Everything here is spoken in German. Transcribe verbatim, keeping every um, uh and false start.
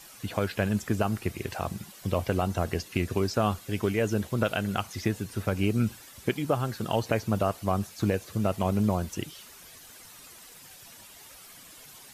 Schleswig-Holstein insgesamt gewählt haben. Und auch der Landtag ist viel größer. Regulär sind hunderteinundachtzig Sitze zu vergeben. Mit Überhangs- und Ausgleichsmandaten waren es zuletzt hundertneunundneunzig.